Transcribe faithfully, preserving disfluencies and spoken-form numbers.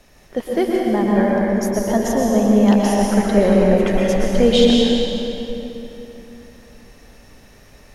The fifth member is the Pennsylvania Secretary of Transportation.